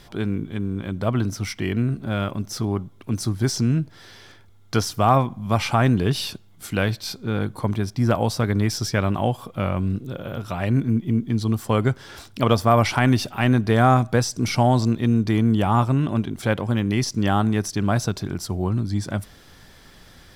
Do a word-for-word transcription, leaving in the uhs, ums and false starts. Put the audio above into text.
in, in, in Dublin zu stehen äh, und, zu, und zu wissen, das war wahrscheinlich, vielleicht äh, kommt jetzt diese Aussage nächstes Jahr dann auch ähm, rein in, in, in so eine Folge, aber das war wahrscheinlich eine der besten Chancen in den Jahren und in, vielleicht auch in den nächsten Jahren jetzt den Meistertitel zu holen und sie ist einfach